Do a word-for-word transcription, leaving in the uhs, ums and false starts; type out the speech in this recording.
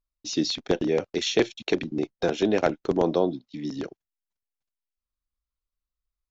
officier supérieur et chef du cabinet d'un général commandant de division.